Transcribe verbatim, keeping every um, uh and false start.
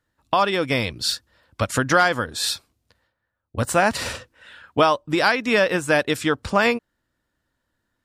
Audio games, but for drivers. What's that? Well, the idea is that if you're playing